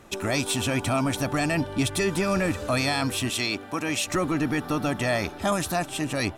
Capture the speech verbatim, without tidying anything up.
It's great, says I told Mister Brennan. You still doing it? I am, says he, but I struggled a bit the other day. How is that, says I?